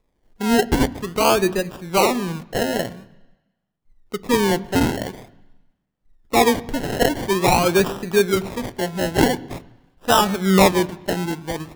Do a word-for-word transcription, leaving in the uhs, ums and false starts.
and it provided against ram air, the king of bears. God has put earthly wild us to give your sister her rights, so I have never defended what is